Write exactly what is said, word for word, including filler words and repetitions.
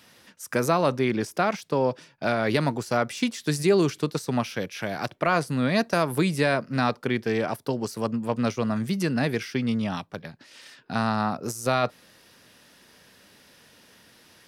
Сказала Daily Star, что э, я могу сообщить, что сделаю что-то сумасшедшее. Отпраздную это, выйдя на открытый автобус в, в обнаженном виде на вершине Неаполя. Э, за